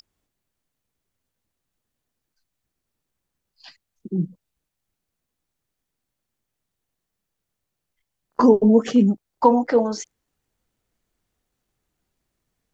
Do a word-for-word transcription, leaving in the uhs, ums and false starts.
¿Cómo que no? ¿Cómo que un